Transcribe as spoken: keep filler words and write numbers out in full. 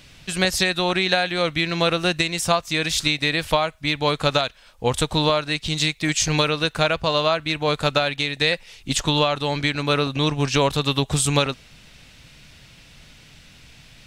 yüz metreye doğru ilerliyor. bir numaralı Deniz Hat yarış lideri, fark bir boy kadar. Orta kulvarda ikincilikte üç numaralı Karapala var, bir boy kadar geride. İç kulvarda on bir numaralı Nur Burcu, ortada dokuz numaralı